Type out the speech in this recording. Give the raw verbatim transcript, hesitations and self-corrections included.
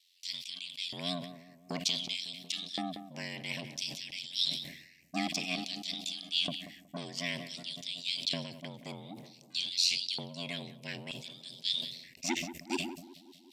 Thanh thiếu niên Đài Loan của trường đại học Trung Ân và Đại học Thể thao Đài Loan. Do trẻ em và thanh thiếu niên bỏ ra quá nhiều thời gian cho hoạt động tỉnh như là sử dụng di động và máy tính vân vân, rất tiếc.